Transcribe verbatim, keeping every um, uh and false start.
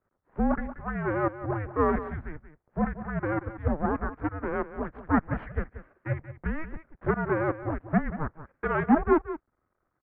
forty-three and a half points, uh, excuse me, forty-three and a half is the over-under, ten and a half points spread. Michigan, a big ten and a half point favorite. And I know that